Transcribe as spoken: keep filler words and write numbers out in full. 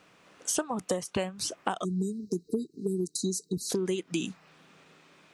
Some of their stamps are among the great rarities of Philately.